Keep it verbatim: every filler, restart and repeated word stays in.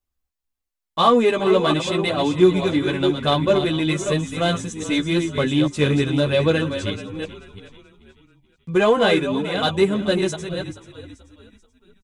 ആ ഉയരമുള്ള മനുഷ്യന്റെ ഔദ്യോഗിക വിവരണം കാംബർവെല്ലിലെ സെന്റ് ഫ്രാൻസിസ് സേവിയേഴ്സ് പള്ളിയിൽ ചേർന്നിരുന്ന റെവറൻഡ് ജെ ബ്രൗൺ ആയിരുന്നു. അദ്ദേഹം തന്റെ